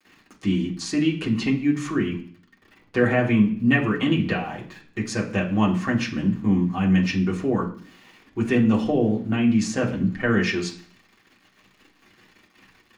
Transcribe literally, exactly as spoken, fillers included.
The city continued free, there having never any died, except that one Frenchman whom I mentioned before, within the whole ninety-seven parishes.